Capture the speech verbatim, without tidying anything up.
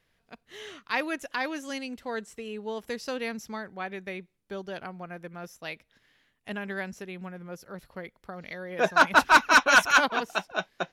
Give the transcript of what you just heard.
I would, I was leaning towards the, well, if they're so damn smart, why did they build it on one of the most like an underground city in one of the most earthquake prone areas on the entire West Coast?